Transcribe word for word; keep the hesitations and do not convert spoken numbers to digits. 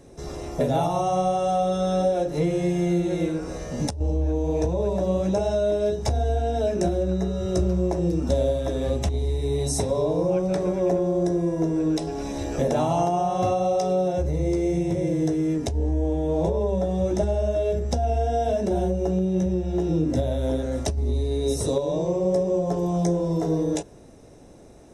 राधे बोलत नंद किशोर, राधे बोलत नंद किशोर।